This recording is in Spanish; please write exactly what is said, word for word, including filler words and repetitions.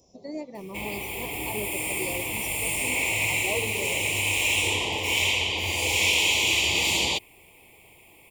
Este diagrama muestra a las localidades más próximas a Bowling Green.